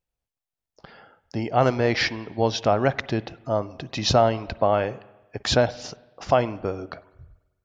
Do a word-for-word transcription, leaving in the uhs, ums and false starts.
The animation was directed and designed by Xeth Feinberg.